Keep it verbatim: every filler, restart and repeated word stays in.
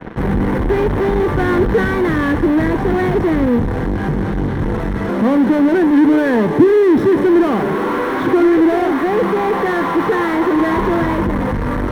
from China, congratulations. 방송은 일 부에 B 실습입니다. 축하드립니다. This is the Busan, congratulations.